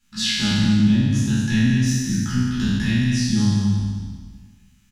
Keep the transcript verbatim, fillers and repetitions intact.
Spargiments da tennis dil club da tennis Jon.